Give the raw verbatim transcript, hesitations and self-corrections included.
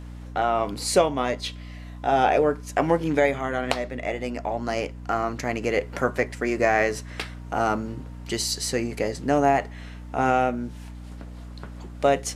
um, so much. Uh, I worked. I'm working very hard on it. I've been editing all night, um, trying to get it perfect for you guys. Um, just so you guys know that. Um, but